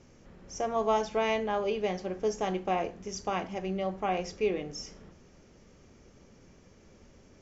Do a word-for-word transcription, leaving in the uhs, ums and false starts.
some of us ran our events for the first time despite having no prior experience